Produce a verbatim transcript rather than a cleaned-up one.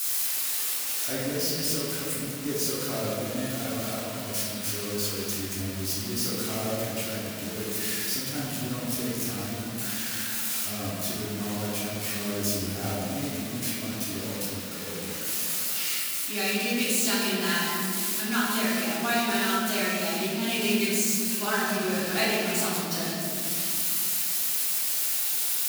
I guess you're so, you get so caught up in it. I don't know. I don't feel this way to you, maybe. You get so caught up in trying to do it. Sometimes you don't take time um, to acknowledge how joys you have. Each one to your ultimate goal. Yeah, you do get stuck in that. I'm not there yet. Why am I not there yet? You kind of think it's fun to do it, but I get myself into